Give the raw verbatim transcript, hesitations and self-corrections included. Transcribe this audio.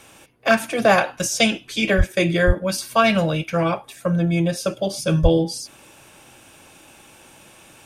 After that the Saint Peter figure was finally dropped from the municipal symbols.